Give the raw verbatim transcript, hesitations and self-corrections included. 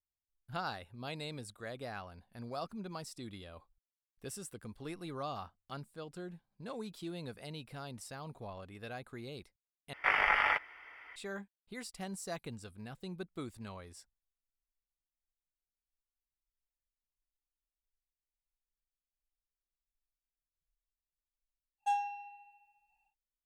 Hi, my name is Greg Allen, and welcome to my studio. This is the completely raw, unfiltered, no EQing of any kind sound quality that I create. And sure, here's ten seconds of nothing but booth noise.